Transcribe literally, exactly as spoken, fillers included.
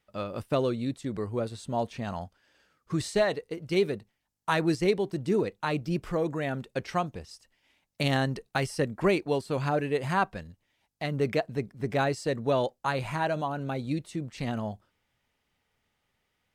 uh, a fellow YouTuber who has a small channel, who said, David, I was able to do it. I deprogrammed a Trumpist. And I said, great. Well, so how did it happen? And the, the, the guy said, well, I had him on my YouTube channel